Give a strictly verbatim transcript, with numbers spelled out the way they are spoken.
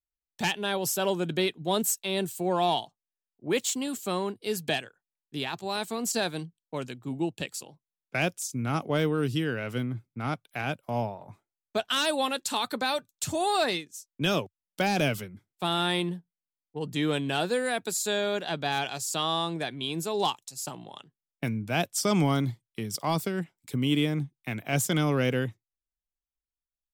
Pat and I will settle the debate once and for all. Which new phone is better, the Apple iPhone seven or the Google Pixel? That's not why we're here, Evan. Not at all. But I want to talk about toys. No, bad, Evan. Fine. We'll do another episode about a song that means a lot to someone. And that someone is author, comedian, and S N L writer